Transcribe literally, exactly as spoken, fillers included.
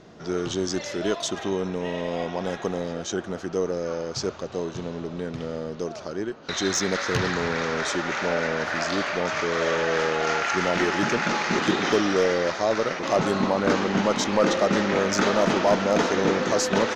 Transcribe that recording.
جاهزية الفريق سورتو انه معناها كنا شاركنا في دوره سابقه تو جينا من لبنان دوره الحريري جاهزين اكثر منه سي بلان فيزيك دونك خدينا عليه الريتم الكيب الكل حاضره قاعدين معناها من ماتش لماتش قاعدين نزيدوا نعرفوا بعضنا اكثر ونتحسنوا.